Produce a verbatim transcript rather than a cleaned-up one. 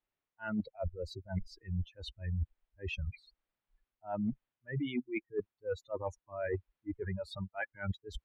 and adverse events in chest pain patients. Um, maybe we could uh, start off by you giving us some background to this